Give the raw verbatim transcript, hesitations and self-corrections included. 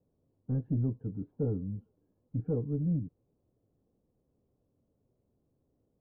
As he looked at the stones, he felt relieved.